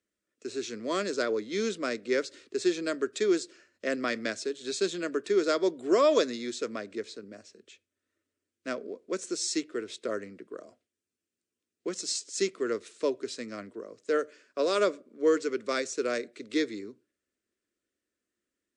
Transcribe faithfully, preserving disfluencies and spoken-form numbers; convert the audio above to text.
Decision one is I will use my gifts. Decision number two is, and my message. Decision number two is I will grow in the use of my gifts and message. Now, what's the secret of starting to grow? What's the secret of focusing on growth? There are a lot of words of advice that I could give you.